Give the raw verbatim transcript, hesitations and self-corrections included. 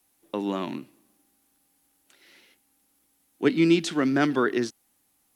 alone. What you need to remember is